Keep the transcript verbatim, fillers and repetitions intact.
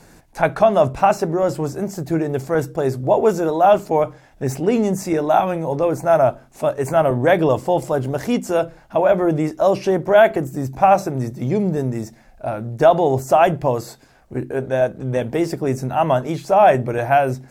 takana of pasibros was instituted in the first place? What was it allowed for? This leniency allowing, although it's not a it's not a regular full-fledged mechitza, however, these L-shaped brackets, these pasim, these yumdin, these uh, double side posts, that that basically it's an amma on each side, but it has